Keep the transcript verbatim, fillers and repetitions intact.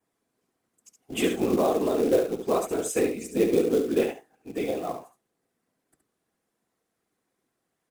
Жердин баарынан эле ыплас нерсе издей бербегиле, деген ал.